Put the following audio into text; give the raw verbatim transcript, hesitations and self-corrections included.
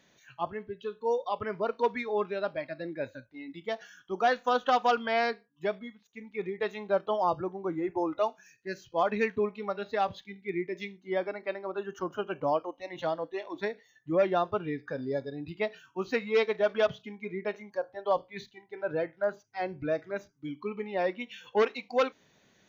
अपने पिक्चर को, अपने वर्क को भी और ज्यादा बेटर देन कर सकते हैं, ठीक है। तो गाइस फर्स्ट ऑफ ऑल मैं जब भी स्किन की रीटचिंग करता हूं आप लोगों को यही बोलता हूं कि स्पॉट हील टूल की मदद से आप स्किन की रीटचिंग किया करें। कहने का मतलब जो छोटे छोटे डॉट होते हैं, निशान होते हैं, उसे जो है यहाँ पर रेज कर लिया करें, ठीक है। उससे ये है कि जब भी आप स्किन की रीटचिंग करते हैं तो आपकी स्किन के अंदर रेडनेस एंड ब्लैकनेस बिल्कुल भी नहीं आएगी और इक्वल